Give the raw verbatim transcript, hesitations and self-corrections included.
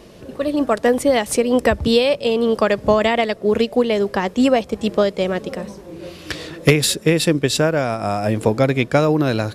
¿Y cuál es la importancia de hacer hincapié en incorporar a la currícula educativa este tipo de temáticas? Es, es empezar a, a enfocar que cada una de las